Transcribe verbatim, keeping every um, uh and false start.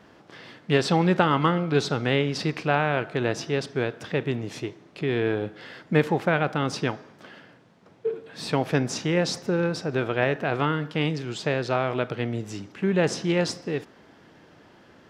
Bien, si on est en manque de sommeil, c'est clair que la sieste peut être très bénéfique. Euh, mais il faut faire attention. Si on fait une sieste, ça devrait être avant quinze ou seize heures l'après-midi. Plus la sieste est